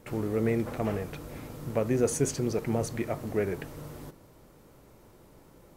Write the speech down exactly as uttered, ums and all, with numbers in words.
It will remain permanent, but these are systems that must be upgraded.